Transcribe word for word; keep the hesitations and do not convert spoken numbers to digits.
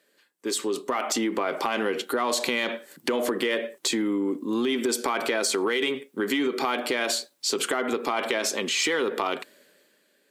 This was brought to you by Pine Ridge Grouse Camp. Don't forget to leave this podcast a rating, review the podcast, subscribe to the podcast, and share the podcast.